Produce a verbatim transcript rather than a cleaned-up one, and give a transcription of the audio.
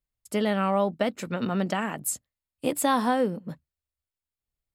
Still in our old bedroom at Mum and Dad's. It's our home.